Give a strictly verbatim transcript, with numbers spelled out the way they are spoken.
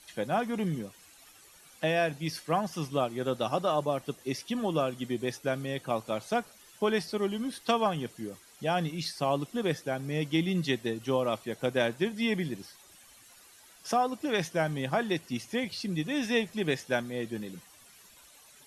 fena görünmüyor. Eğer biz Fransızlar ya da daha da abartıp Eskimolar gibi beslenmeye kalkarsak kolesterolümüz tavan yapıyor. Yani iş sağlıklı beslenmeye gelince de coğrafya kaderdir diyebiliriz. Sağlıklı beslenmeyi hallettiysek şimdi de zevkli beslenmeye dönelim.